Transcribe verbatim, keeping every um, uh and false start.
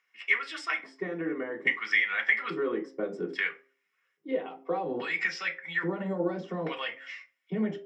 It was just like standard American cuisine, and I think it was really expensive too. Yeah, probably, because like you're running a restaurant with like, you know how much